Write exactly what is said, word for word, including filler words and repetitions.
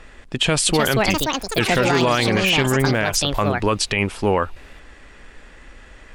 The chests were empty, their treasure lying in a shimmering mass upon the blood-stained floor.